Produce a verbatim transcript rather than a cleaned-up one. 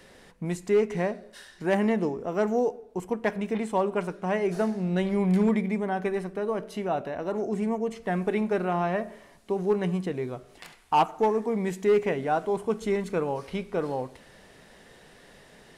Mistake है, रहने दो। अगर वो उसको टेक्निकली सॉल्व कर सकता है, एकदम न्यू न्यू डिग्री बना के दे सकता है तो अच्छी बात है। अगर वो उसी में कुछ टेम्परिंग कर रहा है तो वो नहीं चलेगा। आपको अगर कोई मिस्टेक है या तो उसको चेंज करवाओ, ठीक करवाओ।